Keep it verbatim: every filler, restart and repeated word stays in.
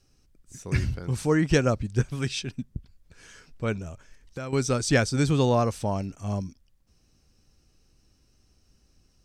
Sleeping. Before you get up, you definitely shouldn't. But no, that was us. Uh, so yeah. So this was a lot of fun. Um,